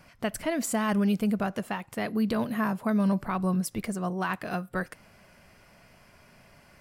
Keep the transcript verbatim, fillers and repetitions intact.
That's kind of sad when you think about the fact that we don't have hormonal problems because of a lack of birth.